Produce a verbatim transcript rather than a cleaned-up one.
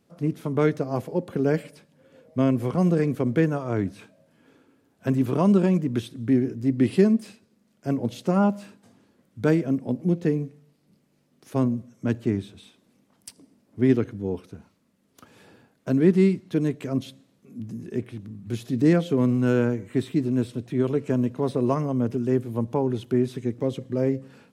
niet van buitenaf opgelegd, maar een verandering van binnenuit. En die verandering die, die begint en ontstaat bij een ontmoeting van, met Jezus. Wedergeboorte. En weet je, toen ik aan ik bestudeer zo'n uh, geschiedenis natuurlijk en ik was al langer met het leven van Paulus bezig. Ik was ook blij